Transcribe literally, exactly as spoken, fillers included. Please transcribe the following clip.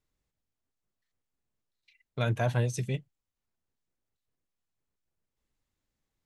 لا، انت عارف انا نفسي في ايه؟